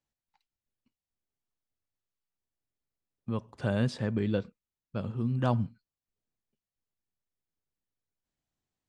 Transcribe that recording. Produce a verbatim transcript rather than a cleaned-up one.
Vật thể sẽ bị lệch vào hướng đông.